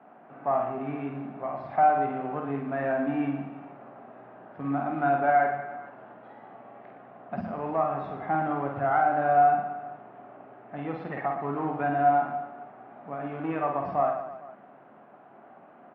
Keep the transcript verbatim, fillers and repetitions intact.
الطاهرين وأصحابه الغر الميامين، ثم أما بعد، أسأل الله سبحانه وتعالى أن يصلح قلوبنا وأن ينير بصائرنا.